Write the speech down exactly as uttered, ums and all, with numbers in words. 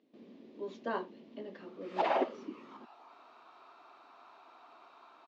We'll stop in a couple of minutes.